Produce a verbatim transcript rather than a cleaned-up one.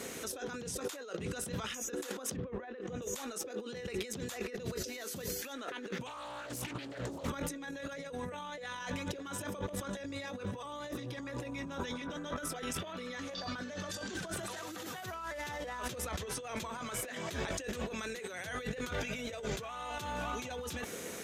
That's why I'm the swag killer, because if I had to flip us, people rather gonna wanna speculate against me like it, which yeah, switch gunner. I'm the boss. One team and they go, yeah, we're raw, yeah. I can kill myself up for them, yeah, we're boy. If you can't be thinking nothing, you don't know, that's why you're holding your head on my leg. So to possess that, we keep it raw, yeah, yeah. Of course, I pro, so I'm behind myself. I tell you what my nigga, every day my picking, yo, raw. We always met.